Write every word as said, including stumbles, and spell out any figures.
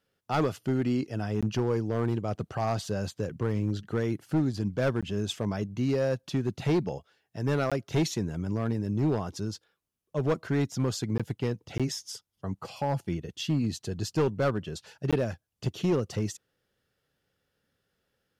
I'm a foodie and I enjoy learning about the process that brings great foods and beverages from idea to the table. And then I like tasting them and learning the nuances of what creates the most significant tastes, from coffee to cheese to distilled beverages. I did a tequila taste.